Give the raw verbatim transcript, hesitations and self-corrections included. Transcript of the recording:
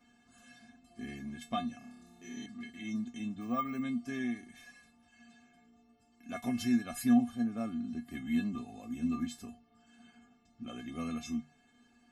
en España. Eh, in, indudablemente la consideración general de que viendo o habiendo visto la deriva del asunto